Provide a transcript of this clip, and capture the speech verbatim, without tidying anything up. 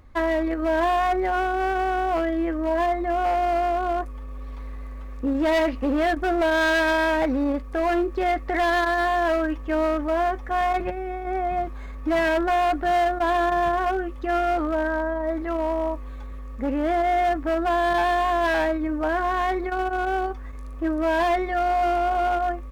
Valio, valio, я гребла листоньке травки вакаре, ляла белауки валю, гребла валю, валю.